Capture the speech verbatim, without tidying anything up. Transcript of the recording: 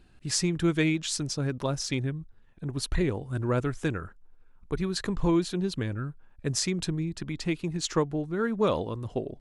He seemed to have aged since I had last seen him, and was pale and rather thinner, but he was composed in his manner, and seemed to me to be taking his trouble very well on the whole.